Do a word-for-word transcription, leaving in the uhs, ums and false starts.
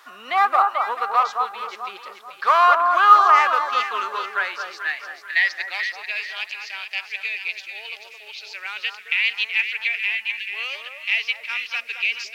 Never will the gospel be defeated. God will have a people who will praise his name. And as the gospel goes out in South Africa against all of the forces around it, and in Africa and in the world, as it comes up against